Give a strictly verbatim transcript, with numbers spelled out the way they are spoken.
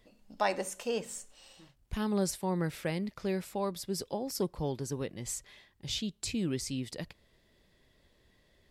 by this case. Pamela's former friend Claire Forbes was also called as a witness, as she too received a